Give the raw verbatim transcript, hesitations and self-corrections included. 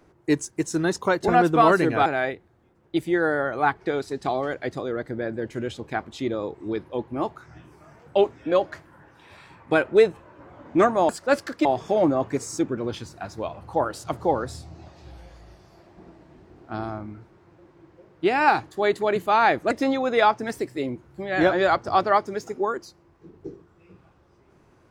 It's it's a nice quiet time in the morning. But I, if you're lactose intolerant, I totally recommend their traditional cappuccino with oat milk. Oat milk. But with normal, let's, let's cook it whole milk. It's super delicious as well. Of course, of course. Um, yeah, twenty twenty-five. Let's continue with the optimistic theme. Can we yep. have other optimistic words?